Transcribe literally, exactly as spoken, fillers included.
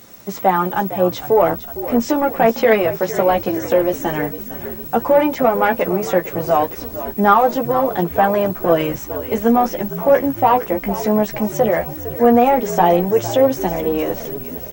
is found on page four, Consumer Criteria for Selecting a Service Center. According to our market research results, knowledgeable and friendly employees is the most important factor consumers consider when they are deciding which service center to use.